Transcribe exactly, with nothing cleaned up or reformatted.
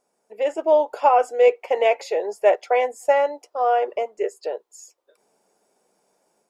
visible cosmic connections that transcend time and distance.